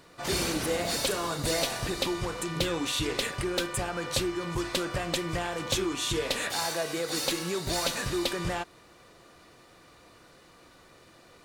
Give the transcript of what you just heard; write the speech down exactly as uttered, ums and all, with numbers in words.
Been there, done that, people want the new shit. 그렇다면 지금부터 당장 나를 주시. I got everything you want, 누가 나